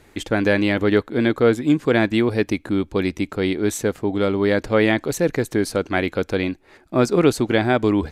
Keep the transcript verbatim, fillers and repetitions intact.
István Dániel vagyok, Önök az Inforádió heti külpolitikai összefoglalóját hallják, a szerkesztő Szatmári Katalin. Az orosz-ukrán háború